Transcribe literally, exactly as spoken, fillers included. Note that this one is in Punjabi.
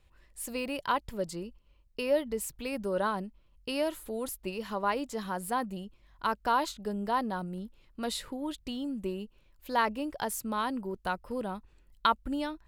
ਸਵੇਰੇ ਅੱਠ ਵਜੇ ਏਅਰ ਡਿਸਪਲੇ ਦੌਰਾਨ ਏਅਰ ਫੋਰਸ ਦੇ ਹਵਾਈ ਜਹਾਜ਼ਾਂ ਦੀ ਆਕਾਸ਼ ਗੰਗਾ ਨਾਮੀ ਮਸ਼ਹੂਰ ਟੀਮ ਦੇ ਫ਼ਲੈਗਿੰਗ ਅਸਮਾਨ ਗੋਤਾਖੋਰਾਂ ਆਪਣੀਆਂ